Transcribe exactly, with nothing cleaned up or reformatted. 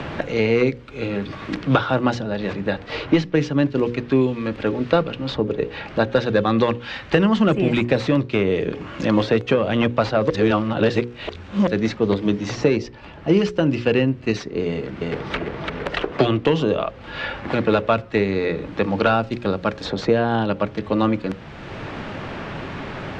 eh, eh, bajar más a la realidad. Y es precisamente lo que tú me preguntabas, ¿no? Sobre la tasa de abandono. Tenemos una sí. publicación que hemos hecho año pasado, se una análisis de disco dos mil dieciséis. Ahí están diferentes eh, eh, puntos, eh, por ejemplo, la parte demográfica, la parte social, la parte económica.